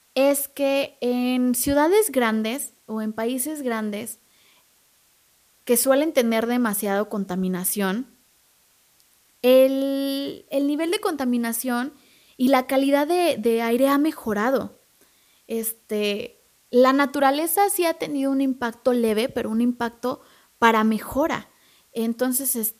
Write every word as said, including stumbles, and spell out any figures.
es que en ciudades grandes o en países grandes que suelen tener demasiada contaminación, el, el nivel de contaminación y la calidad de, de aire ha mejorado. Este, la naturaleza sí ha tenido un impacto leve, pero un impacto para mejora. Entonces,